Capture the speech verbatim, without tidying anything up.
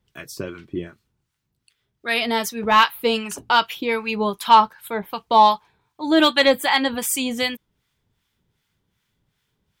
at seven p.m. Right, and as we wrap things up here, we will talk for football a little bit. It's the end of a season.